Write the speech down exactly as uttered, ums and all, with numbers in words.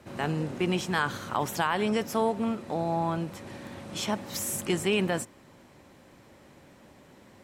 Dann bin ich nach Australien gezogen und ich habe gesehen, dass